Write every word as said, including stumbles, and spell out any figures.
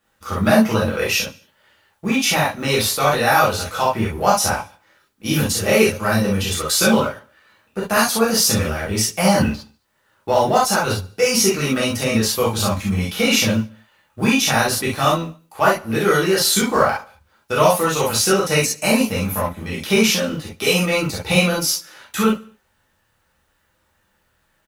Incremental innovation. WeChat may have started out as a copy of WhatsApp. Even today, the brand images look similar. But that's where the similarities end. While WhatsApp has basically maintained its focus on communication, WeChat has become quite literally a super app that offers or facilitates anything from communication to gaming to payments to an